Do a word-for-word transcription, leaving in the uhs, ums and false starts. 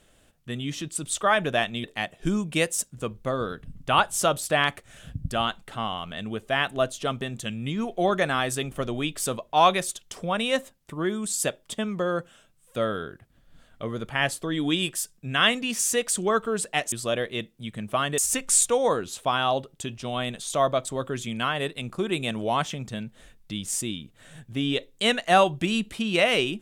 then you should subscribe to that news at who gets the bird dot substack dot com. And with that, let's jump into new organizing for the weeks of August twentieth through September third. Over the past three weeks, ninety-six workers at newsletter. It you can find it. Six stores filed to join Starbucks Workers United, including in Washington, D C. The M L B P A